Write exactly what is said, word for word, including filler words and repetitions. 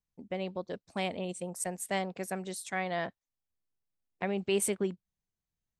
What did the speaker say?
been able to plant anything since then because I'm just trying to, I mean, basically